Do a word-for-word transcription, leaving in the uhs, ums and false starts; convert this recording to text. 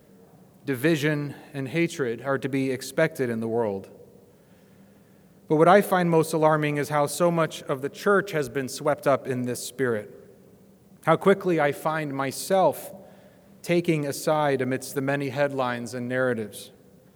Division and hatred are to be expected in the world. But what I find most alarming is how so much of the church has been swept up in this spirit. How quickly I find myself taking a side amidst the many headlines and narratives.